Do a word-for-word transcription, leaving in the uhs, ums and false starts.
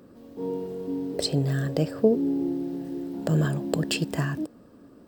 Při nádechu pomalu počítáte.